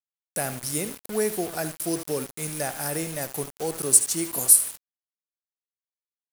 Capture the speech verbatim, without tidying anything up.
También juego al fútbol en la arena con otros chicos.